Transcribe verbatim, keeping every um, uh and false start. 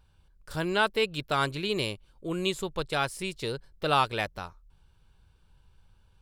खन्ना ते गीतांजलि ने उन्नी सौ पचासी च तलाक लैता।